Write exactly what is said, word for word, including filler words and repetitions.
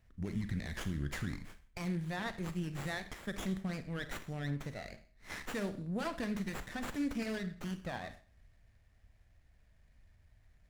what you can actually retrieve. And that is the exact friction point we're exploring today. So welcome to this custom-tailored deep dive.